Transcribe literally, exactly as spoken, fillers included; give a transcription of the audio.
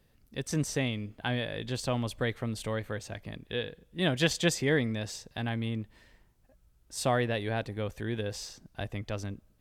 It's insane. I just almost break from the story for a second. It, you know, just, just hearing this, and I mean, sorry that you had to go through this, I think doesn't